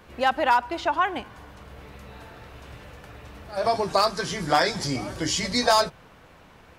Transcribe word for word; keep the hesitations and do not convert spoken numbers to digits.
या फिर आपके शौहर ने? मुल्तान तशरीफ लाई थी तो शीदी लाल